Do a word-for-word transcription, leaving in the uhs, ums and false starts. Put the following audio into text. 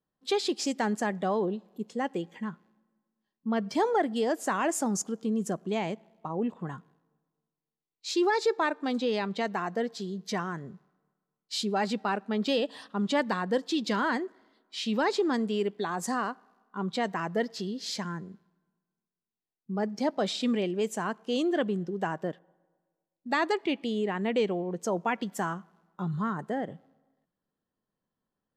उच्च शिक्षितांचा डौल इथला देखणा. मध्यमवर्गीय चाळ संस्कृतींनी जपल्या आहेत पाऊल खुणा. शिवाजी पार्क म्हणजे आमच्या दादरची जान. शिवाजी पार्क म्हणजे आमच्या दादरची जान. शिवाजी मंदिर प्लाझा आमच्या दादरची शान. मध्य पश्चिम रेल्वेचा केंद्रबिंदू दादर. दादर टिटी, रानडे रोड, चौपाटीचा आम्हा आदर.